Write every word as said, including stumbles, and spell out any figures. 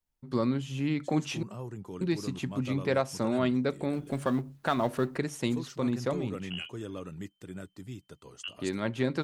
planos de continuar esse tipo de interação ainda com, conforme o canal for crescendo exponencialmente. Porque não adianta